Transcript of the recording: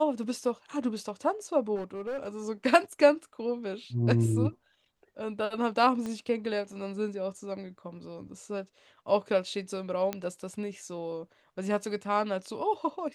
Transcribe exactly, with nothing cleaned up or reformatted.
„Oh, du bist doch ah, du bist doch Tanzverbot, oder?“ Also, so ganz, ganz komisch, weißt du? Mhm. Und dann haben da haben sie sich kennengelernt und dann sind sie auch zusammengekommen so. Und das ist halt auch grad steht so im Raum, dass das nicht so weil sie hat so getan, als so: „Oh,